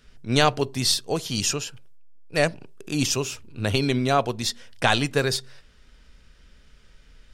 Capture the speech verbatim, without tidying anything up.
μια από τις, όχι ίσως, ναι, ίσως να είναι μια από τις καλύτερες